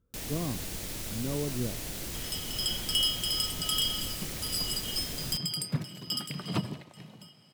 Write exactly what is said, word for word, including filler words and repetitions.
Wrong. No address.